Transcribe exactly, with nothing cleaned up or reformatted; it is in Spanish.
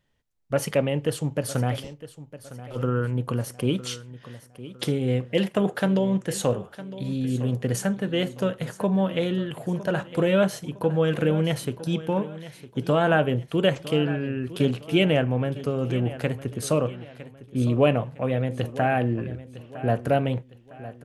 Básicamente es un personaje por Nicolas Cage que él está buscando un tesoro. Y lo interesante de esto es cómo él junta las pruebas y cómo él reúne a su equipo y todas las aventuras que él, que él tiene al momento de buscar este tesoro. Y bueno, obviamente está el- la trama